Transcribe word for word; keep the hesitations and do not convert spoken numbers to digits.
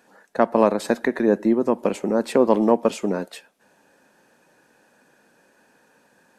cap a la recerca creativa del personatge o del no personatge.